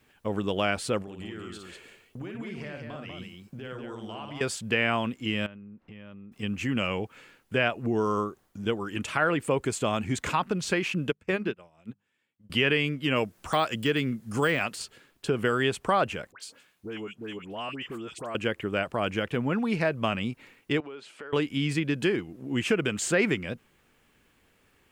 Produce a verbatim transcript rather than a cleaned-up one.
over the last several years. When we had money, there were lobbyists down in in in Juneau that were that were entirely focused on whose compensation depended on getting you know pro, getting grants to various projects. They would they would lobby for this project or that project, and when we had money, it was fairly easy to do. We should have been saving it.